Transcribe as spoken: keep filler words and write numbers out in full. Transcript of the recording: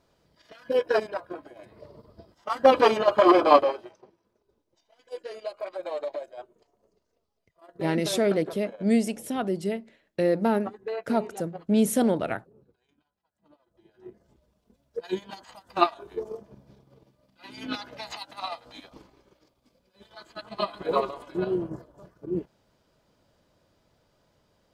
साढ़े ढाई लाख रुपए साढ़े ढाई लाख रुपए daha da साढ़े ढाई लाख रुपए daha da भाईजान Yani şöyle ki müzik sadece e, ben kalktım Nisan olarak